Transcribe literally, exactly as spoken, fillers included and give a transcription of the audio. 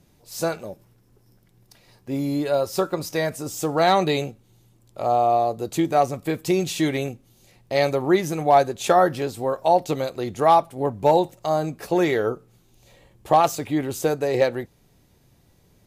Sentinel. The uh, circumstances surrounding uh, the two thousand fifteen shooting and the reason why the charges were ultimately dropped were both unclear. Prosecutors said they had... Re-